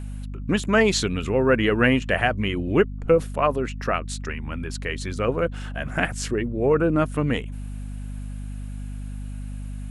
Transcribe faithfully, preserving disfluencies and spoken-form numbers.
But Miss Mason has already arranged to have me whip her father's trout stream when this case is over, and that's reward enough for me.